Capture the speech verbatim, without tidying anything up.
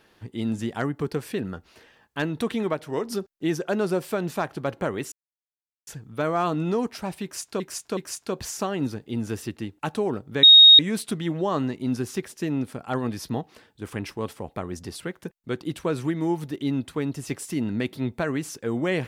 in the Harry Potter film. And talking about roads is another fun fact about Paris. There are no traffic stop, stop, stop signs in the city at all. There used to be one in the sixteenth arrondissement, the French word for Paris district, but it was removed in twenty sixteen, making Paris a rare